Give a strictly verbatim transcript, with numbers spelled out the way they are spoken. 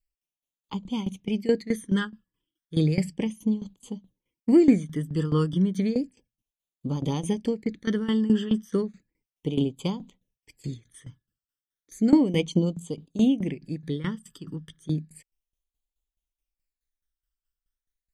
Опять придет весна, и лес проснется, вылезет из берлоги медведь, вода затопит подвальных жильцов, прилетят птицы. Снова начнутся игры и пляски у птиц.